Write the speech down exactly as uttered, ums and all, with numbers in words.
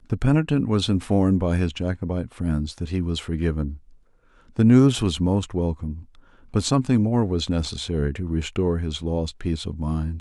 The penitent was informed by his Jacobite friends that he was forgiven. The news was most welcome, but something more was necessary to restore his lost peace of mind.